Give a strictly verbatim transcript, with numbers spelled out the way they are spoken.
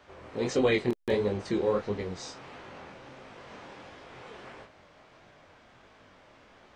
Link's Awakening and two Oracle games.